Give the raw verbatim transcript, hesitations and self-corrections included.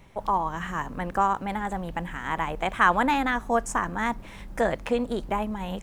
ออกอะค่ะมันก็ไม่น่าจะมีปัญหาอะไรแต่ถามว่าในอนาคตสามารถเกิดขึ้นอีกได้ไหม